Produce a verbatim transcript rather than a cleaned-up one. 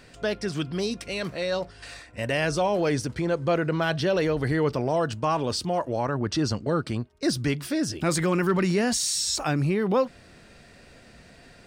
Is with me, Cam Hale, and as always, the peanut butter to my jelly over here with a large bottle of Smart Water, which isn't working, is Big Fizzy. How's it going, everybody? Yes, I'm here. Well,